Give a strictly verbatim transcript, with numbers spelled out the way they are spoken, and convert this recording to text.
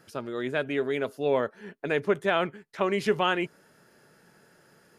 something, or he's at the arena floor, and they put down Tony Schiavone